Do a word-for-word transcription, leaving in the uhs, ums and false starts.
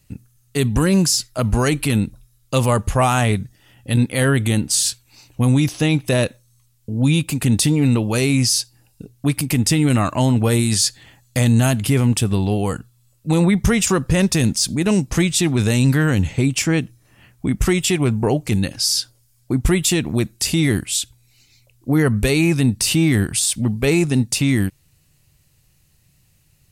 it brings a breaking of our pride and arrogance when we think that we can continue in the ways, we can continue in our own ways and not give them to the Lord. When we preach repentance, we don't preach it with anger and hatred. We preach it with brokenness. We preach it with tears. We are bathed in tears. We're bathed in tears.